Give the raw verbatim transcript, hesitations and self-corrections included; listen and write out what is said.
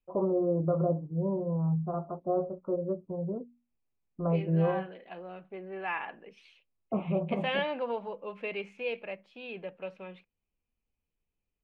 comer dobradinha, sarapatel, essas coisas assim, viu? Mas eu. Pesadas, algumas pesadas. É, sabe o que eu vou oferecer pra ti da próxima vez